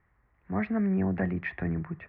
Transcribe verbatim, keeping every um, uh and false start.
Можно мне удалить что-нибудь?